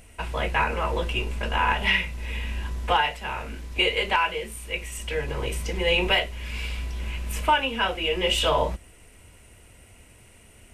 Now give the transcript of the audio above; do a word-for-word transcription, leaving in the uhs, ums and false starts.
stuff like that. I'm not looking for that. But um, it, it, that is externally stimulating. But it's funny how the initial